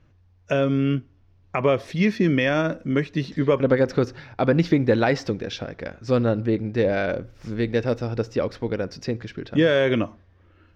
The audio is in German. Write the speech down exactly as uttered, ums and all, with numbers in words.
Ähm, aber viel, viel mehr möchte ich über... Aber ganz kurz, aber nicht wegen der Leistung der Schalker, sondern wegen der, wegen der Tatsache, dass die Augsburger dann zu zehnt gespielt haben. Ja, ja, genau.